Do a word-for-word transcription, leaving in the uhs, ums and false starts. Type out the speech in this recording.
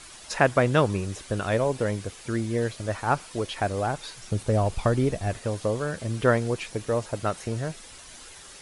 had by no means been idle during the three years and a half which had elapsed since they all partied at Hillsover, and during which the girls had not seen her.